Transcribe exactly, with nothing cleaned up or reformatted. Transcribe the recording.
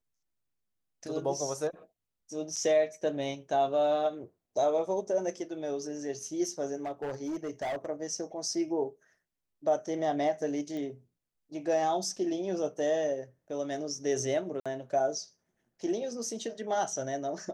Tudo, tudo bom com você? Tudo certo também. Tava, tava voltando aqui dos meus exercícios, fazendo uma corrida e tal, para ver se eu consigo bater minha meta ali de, de ganhar uns quilinhos até pelo menos dezembro, né, no caso. Quilinhos no sentido de massa, né? Não,